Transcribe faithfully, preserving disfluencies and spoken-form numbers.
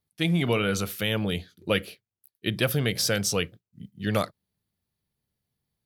thinking about it as a family, like it definitely makes sense. Like you're not